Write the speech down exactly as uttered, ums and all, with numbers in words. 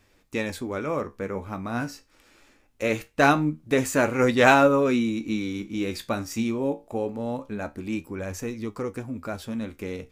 tiene su valor, pero jamás es tan desarrollado y, y, y expansivo como la película. Ese yo creo que es un caso en el que